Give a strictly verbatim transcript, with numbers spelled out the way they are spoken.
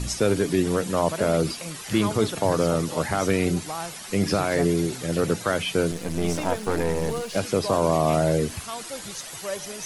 instead of it being written off as being postpartum or having anxiety and or depression and being offered an S S R I